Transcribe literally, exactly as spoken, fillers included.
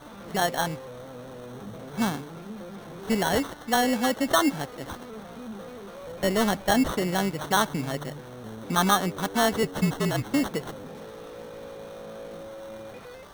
Gleich an. Ha. Vielleicht, weil heute Sand hatte. Elle hat ganz schön lang geschlafen heute. Mama und Papa sitzen schon am Frühstück.